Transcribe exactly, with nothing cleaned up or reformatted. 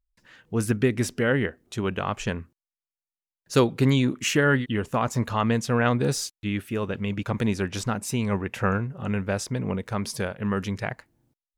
was the biggest barrier to adoption. So can you share your thoughts and comments around this? Do you feel that maybe companies are just not seeing a return on investment when it comes to emerging tech?